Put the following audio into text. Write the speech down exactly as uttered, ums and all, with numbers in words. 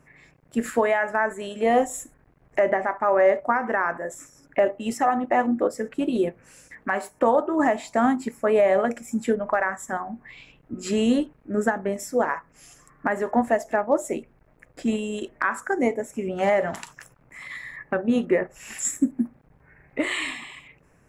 que foi as vasilhas é, da Tupperware quadradas. Isso ela me perguntou se eu queria. Mas todo o restante foi ela que sentiu no coração de nos abençoar. Mas eu confesso pra você que as canetas que vieram, amiga,